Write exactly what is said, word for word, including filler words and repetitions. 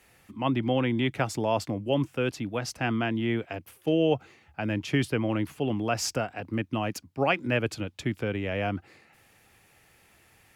Monday morning, Newcastle, Arsenal, one thirty, West Ham, Man U at four. And then Tuesday morning, Fulham, Leicester at midnight, Brighton, Everton at two thirty a.m.